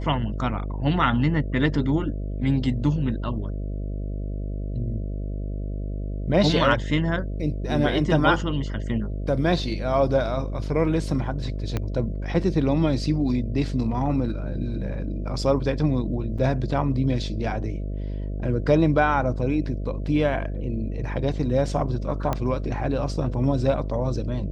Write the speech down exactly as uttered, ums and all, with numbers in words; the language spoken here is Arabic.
أسرع من قرع. هم عاملين التلاتة دول من جدهم الأول، ماشي. هم عارفينها انت انا وبقية انت مع البشر مش عارفينها. طب ماشي، اه ده اسرار لسه ما حدش اكتشفها. طب حته اللي هم يسيبوا يدفنوا معاهم ال- ال- الاثار بتاعتهم والذهب بتاعهم دي، ماشي، دي عاديه. انا بتكلم بقى على طريقه التقطيع، ال- الحاجات اللي هي صعب تتقطع في الوقت الحالي اصلا، فهم ازاي قطعوها زمان؟